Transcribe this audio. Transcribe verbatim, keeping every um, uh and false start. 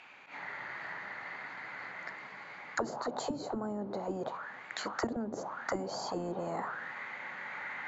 постучись в мою дверь четырнадцатая серия